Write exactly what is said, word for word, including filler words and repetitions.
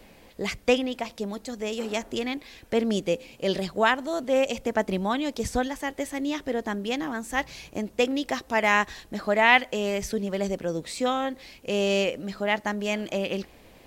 Las técnicas que muchos de ellos ya tienen permite el resguardo de este patrimonio que son las artesanías, pero también avanzar en técnicas para mejorar eh, sus niveles de producción, eh, mejorar también eh, el